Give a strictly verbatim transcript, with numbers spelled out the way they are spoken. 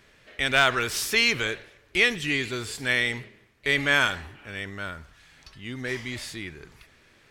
And I receive it in Jesus' name. Amen and amen. You may be seated.